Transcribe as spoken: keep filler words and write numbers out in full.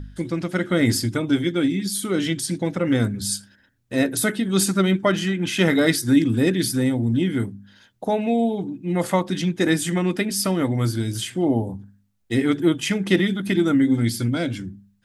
com tanta frequência. Então, devido a isso, a gente se encontra menos. É, só que você também pode enxergar isso daí, ler isso daí em algum nível, como uma falta de interesse de manutenção em algumas vezes. Tipo, eu, eu tinha um querido, querido amigo no ensino médio.